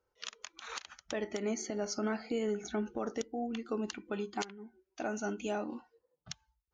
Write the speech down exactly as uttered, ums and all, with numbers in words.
Pertenece a la zona G del Transporte Público Metropolitano, Transantiago.